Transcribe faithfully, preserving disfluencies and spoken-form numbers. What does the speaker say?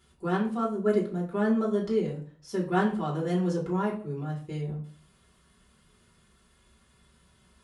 Grandfather wedded my grandmother dear, so grandfather then was a bridegroom, I fear.